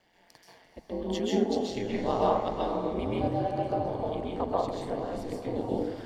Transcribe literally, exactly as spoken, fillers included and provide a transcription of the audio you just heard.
えっと、中国地っていうのは、あの耳慣れた方もいるかもしれないんですけど、